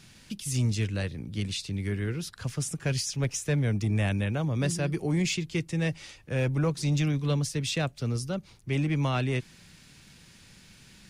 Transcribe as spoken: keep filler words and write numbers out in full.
zincirlerin geliştiğini görüyoruz. Kafasını karıştırmak istemiyorum dinleyenlerin ama mesela hı hı. bir oyun şirketine e, blok zincir uygulamasıyla bir şey yaptığınızda belli bir maliyet